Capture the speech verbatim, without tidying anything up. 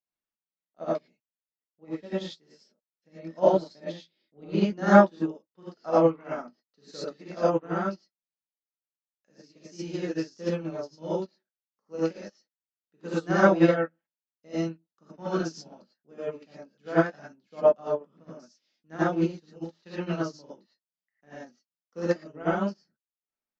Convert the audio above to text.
Okay, we finished this thing, almost finished. We need now to put our ground. So to get our ground, as you can see here, this terminals mode. Click it, because now we are in components mode, where we can drag and drop our components. Now we need to move terminals mode, and click on ground,